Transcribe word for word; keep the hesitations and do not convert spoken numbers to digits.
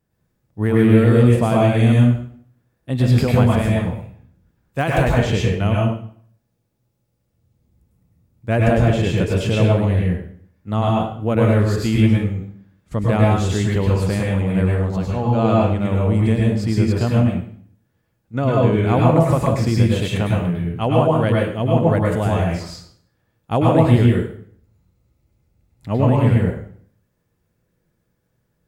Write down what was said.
really, really early at five a.m. and just, and just kill, kill my family. family. That, that type, type of shit, no? no? That, that type, type of shit, that's the shit I want to hear. Not whatever Steven from, from down the street killed his family and everyone's like, oh God, you know, we didn't see this coming. No, no dude, I want to fucking see that shit coming, dude. I want red, I want red flags. I want to hear it. I want to hear it.